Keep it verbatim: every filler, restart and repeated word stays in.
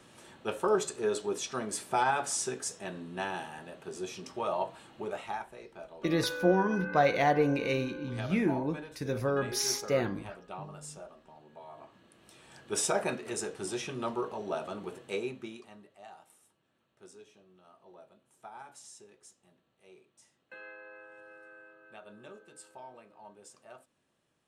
The first is with strings five, six, and nine at position twelve with a half A pedal. It is formed by adding a U to the verb stem. We have a dominant seventh on the bottom. The second is at position number eleven with A, B, and F. Position uh, eleven, five, six, and eight. Now the note that's falling on this F